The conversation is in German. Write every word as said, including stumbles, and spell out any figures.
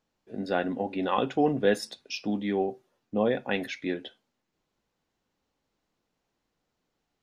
In seinem Originalton West Studio neu eingespielt.